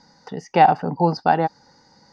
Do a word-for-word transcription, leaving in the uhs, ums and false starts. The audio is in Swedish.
funktionsvariationer.